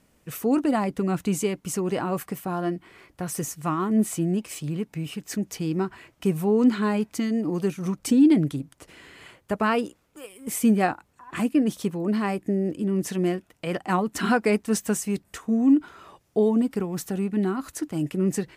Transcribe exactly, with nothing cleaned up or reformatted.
Vorbereitung auf diese Episode aufgefallen, dass es wahnsinnig viele Bücher zum Thema Gewohnheiten oder Routinen gibt. Dabei sind ja eigentlich Gewohnheiten in unserem Alltag etwas, das wir tun, ohne groß darüber nachzudenken. Unser